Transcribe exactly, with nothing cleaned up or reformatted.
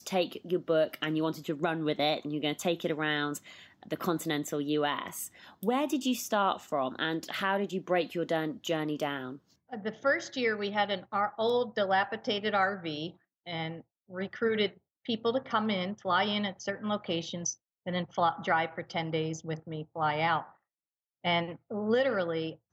take your book and you wanted to run with it and you're going to take it around the continental U S. Where did you start from and how did you break your journey down? The first year we had an our old dilapidated R V and recruited people to come in, fly in at certain locations, and then fly, drive for ten days with me, fly out. And literally,